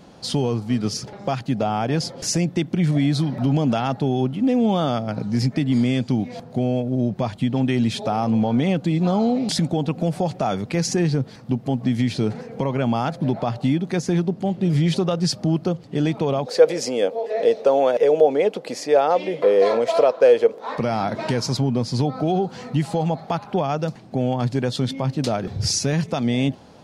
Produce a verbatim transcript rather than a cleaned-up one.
suas vidas partidárias, sem ter prejuízo do mandato ou de nenhum desentendimento com o partido onde ele está no momento e não se encontra confortável, quer seja do ponto de vista programático do partido, quer seja do ponto de vista da disputa eleitoral que se avizinha. Então é um momento que se abre, é uma estratégia para que essas mudanças ocorram de forma pactuada com as direções partidárias. Certamente